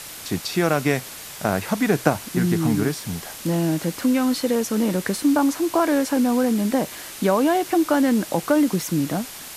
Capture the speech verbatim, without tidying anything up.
치열하게 협의를 했다 이렇게 음. 강조를 했습니다. 네, 대통령실에서는 이렇게 순방 성과를 설명을 했는데 여야의 평가는 엇갈리고 있습니다.